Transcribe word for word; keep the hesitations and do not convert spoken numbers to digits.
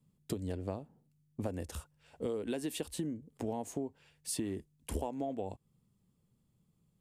Tony Alva va naître. Euh, la Zephyr Team, pour info, c'est trois membres